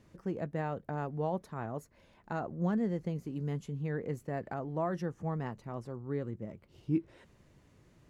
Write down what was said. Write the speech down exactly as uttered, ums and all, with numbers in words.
About uh, wall tiles, uh, one of the things that you mentioned here is that uh, larger format tiles are really big. He,